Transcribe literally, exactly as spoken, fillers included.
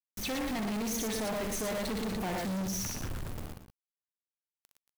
Strengthen ministers of executive departments.